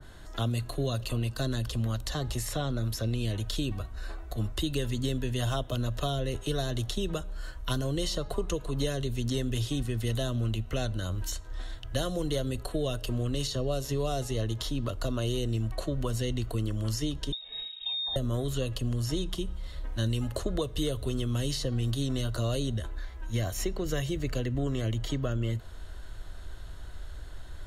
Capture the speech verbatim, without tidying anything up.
amekuwa akionekana akimwataki sana msanii Alikiba, kumpiga vijembe vya hapa na pale, ila Alikiba anaonesha kuto kujali vijembe hivi vya Diamond Platnumz. Diamond amekuwa akimuonesha wazi wazi Alikiba kama yeye ni mkubwa zaidi kwenye muziki, ya mauzo ya kimuziki, na ni mkubwa pia kwenye maisha mengine ya kawaida. Ya siku za hivi karibuni Alikiba ame